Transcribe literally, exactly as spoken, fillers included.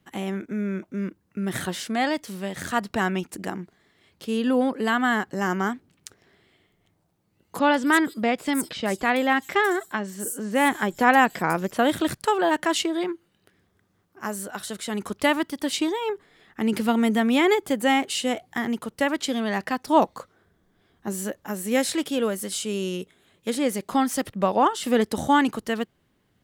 מחשמלת וחד פעמית גם. כאילו, למה, למה? כל הזמן, בעצם, כשהייתה לי להקה, אז זה הייתה להקה, וצריך לכתוב ללהקה שירים. אז עכשיו, כשאני כותבת את השירים, אני כבר מדמיינת את זה שאני כותבת שירים ללהקת רוק. אז, אז יש לי כאילו איזושהי, יש לי איזה קונספט בראש, ולתוכו אני כותבת